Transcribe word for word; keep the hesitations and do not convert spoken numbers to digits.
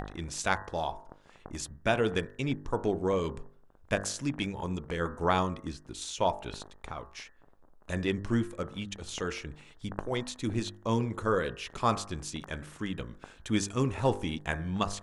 in sackcloth is better than any purple robe, that sleeping on the bare ground is the softest couch. And in proof of each assertion, he points to his own courage, constancy, and freedom, to his own healthy and muscular